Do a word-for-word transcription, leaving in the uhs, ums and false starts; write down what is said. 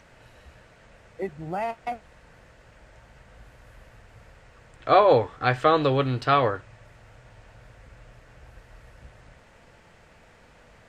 It's lag. Oh, I found the wooden tower.